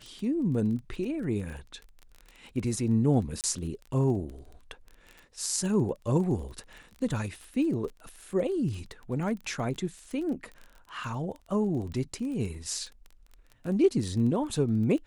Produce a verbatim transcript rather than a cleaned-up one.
human period. It is enormously old, so old that I feel afraid when I try to think how old it is. And it is not a mere